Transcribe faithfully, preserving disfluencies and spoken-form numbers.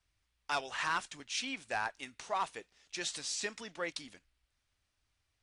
I will have to achieve that in profit just to simply break even.